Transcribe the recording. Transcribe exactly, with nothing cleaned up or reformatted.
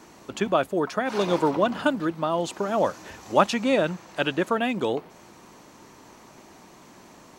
The two by four traveling over one hundred miles per hour. Watch again at a different angle.